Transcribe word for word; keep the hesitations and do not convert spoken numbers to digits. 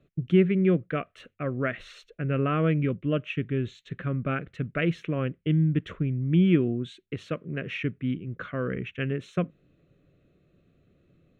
giving your gut a rest and allowing your blood sugars to come back to baseline in between meals is something that should be encouraged. And it's something